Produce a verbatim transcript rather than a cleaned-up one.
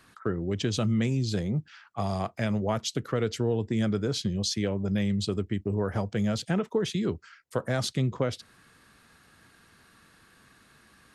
crew, which is amazing. Uh, and watch the credits roll at the end of this, and you'll see all the names of the people who are helping us. And of course, you for asking questions.